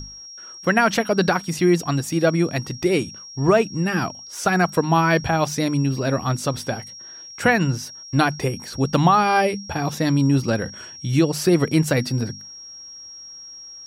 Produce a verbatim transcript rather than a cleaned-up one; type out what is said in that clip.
For now, check out the docuseries on the C W, and today, right now, sign up for My Pal Sammy newsletter on Substack. Trends, not takes. With the My Pal Sammy newsletter, you'll savor insights into the